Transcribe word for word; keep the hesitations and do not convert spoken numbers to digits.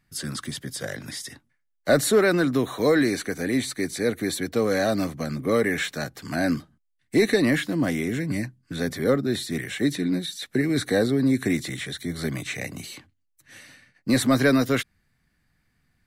медицинской специальности. Отцу Рейнольду Холли из католической церкви святого Иоанна в Бангоре, штат Мэн. И, конечно, моей жене за твердость и решительность при высказывании критических замечаний. Несмотря на то, что